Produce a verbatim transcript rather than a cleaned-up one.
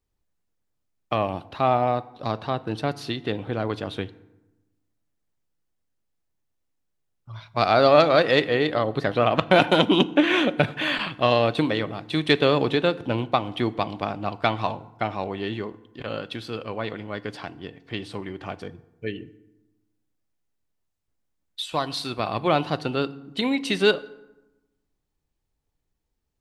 啊、他啊、他等下迟一点会来我家睡。啊啊啊哎哎啊！我不想说了吧，呃，就没有了，就觉得我觉得能帮就帮吧，然后刚好刚好我也有呃，就是额外有另外一个产业可以收留他这里，所以算是吧，不然他真的，因为其实